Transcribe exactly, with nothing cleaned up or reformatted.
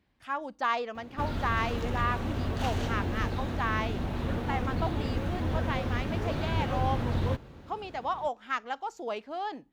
เข้าใจแต่มันเข้าใจเวลาผู้หญิงอกหักอ่ะเข้าใจแต่มันต้องดีขึ้นเข้าใจไหมไม่ใช่แย่ลงเขามีแต่ว่าอกหักแล้วก็สวยขึ้น